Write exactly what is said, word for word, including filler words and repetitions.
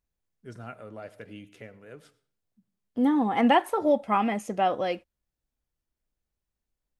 is not a life that he can live. No, and that's the whole promise about like